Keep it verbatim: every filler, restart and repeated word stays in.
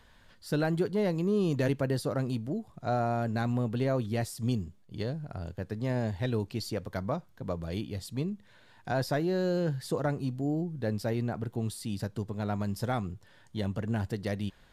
Selanjutnya yang ini daripada seorang ibu, uh, nama beliau Yasmin. Ya, uh, katanya, hello K C, apa khabar? Khabar baik Yasmin. Uh, saya seorang ibu dan saya nak berkongsi satu pengalaman seram yang pernah terjadi.